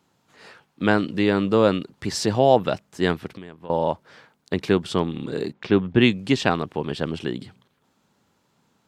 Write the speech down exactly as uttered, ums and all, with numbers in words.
Men det är ändå en piss i havet jämfört med vad en klubb som Klubb Brygge tjänar på med Champions League.